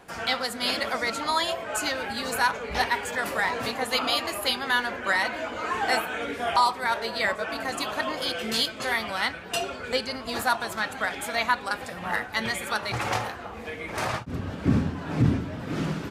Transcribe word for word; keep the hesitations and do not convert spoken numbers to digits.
It was made originally to use up the extra bread because they made the same amount of bread as all throughout the year, but because you couldn't eat meat during Lent, they didn't use up as much bread, so they had leftover, and this is what they did with it.